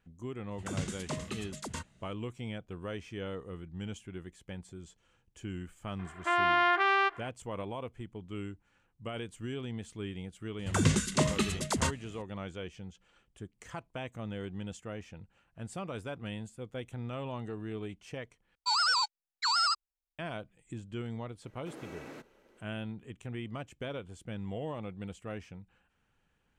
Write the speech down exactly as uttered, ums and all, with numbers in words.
good an organisation is by looking at the ratio of administrative expenses to funds received. That's what a lot of people do, but it's really misleading. It's really unfair because it encourages organisations to cut back on their administration, and sometimes that means that they can no longer really check out is doing what it's supposed to do. And it can be much better to spend more on administration